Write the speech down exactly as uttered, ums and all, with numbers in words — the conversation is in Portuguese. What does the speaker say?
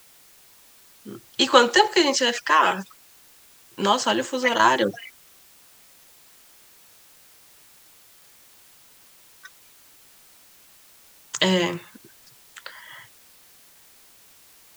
E quanto tempo que a gente vai ficar? Nossa, olha o fuso horário. É.